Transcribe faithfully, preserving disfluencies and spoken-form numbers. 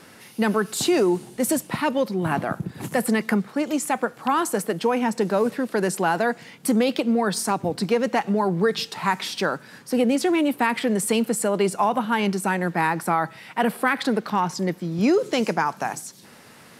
Number two, this is pebbled leather. That's in a completely separate process that Joy has to go through for this leather to make it more supple, to give it that more rich texture. So again, these are manufactured in the same facilities all the high-end designer bags are at a fraction of the cost. And if you think about this,